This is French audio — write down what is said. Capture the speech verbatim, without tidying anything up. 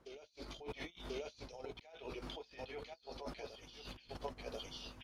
Cela se produit, cela c'est dans le cadre de procédures qui sont encadrées.